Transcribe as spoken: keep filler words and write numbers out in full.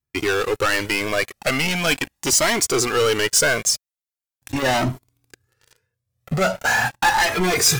to hear O'Brien being like, I mean, like, the science doesn't really make sense. Yeah. But, I, I like, so,